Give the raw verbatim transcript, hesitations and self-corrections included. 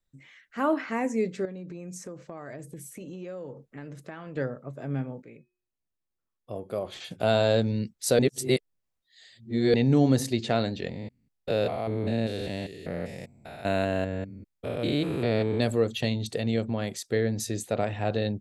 How has your journey been so far as the C E O and the founder of M M O B? Oh gosh, um, so it, it, it was enormously challenging. Uh, um, it never have changed any of my experiences that I had in